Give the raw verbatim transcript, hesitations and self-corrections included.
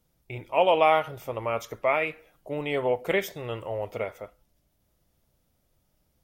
Yn alle lagen fan de maatskippij koene je wol kristenen oantreffe.